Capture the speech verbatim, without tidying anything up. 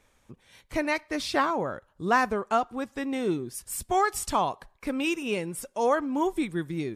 Connect the shower, lather up with the news, sports talk, comedians, or movie reviews.